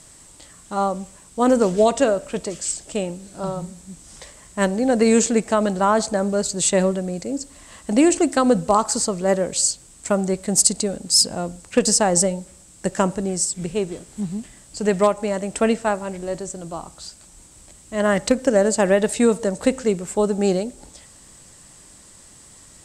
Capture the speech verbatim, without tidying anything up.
Um, one of the water critics came, um, and you know they usually come in large numbers to the shareholder meetings, and they usually come with boxes of letters from their constituents uh, criticizing the company's behavior. Mm-hmm. So they brought me, I think, twenty-five hundred letters in a box. And I took the letters, I read a few of them quickly before the meeting.